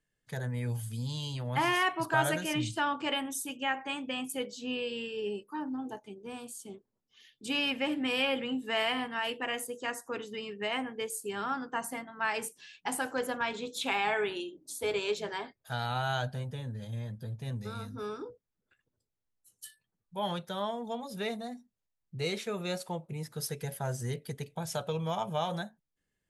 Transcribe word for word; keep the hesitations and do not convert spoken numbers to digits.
Que era meio vinho, umas, É, umas por causa paradas que eles assim. estão querendo seguir a tendência de. Qual é o nome da tendência? De vermelho, inverno. Aí parece que as cores do inverno desse ano tá sendo mais essa coisa mais de cherry, de cereja, né? Ah, tô entendendo, tô entendendo. Uhum. Bom, então vamos ver, né? Deixa eu ver as comprinhas que você quer fazer, porque tem que passar pelo meu aval, né?